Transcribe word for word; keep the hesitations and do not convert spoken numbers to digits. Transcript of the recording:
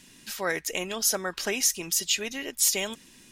for its annual summer play scheme situated at Stanley